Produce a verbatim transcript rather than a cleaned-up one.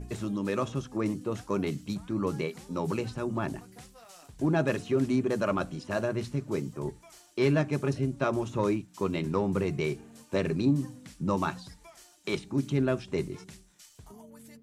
de sus numerosos cuentos con el título de Nobleza Humana. Una versión libre dramatizada de este cuento es la que presentamos hoy con el nombre de Fermín no más. Escúchenla ustedes.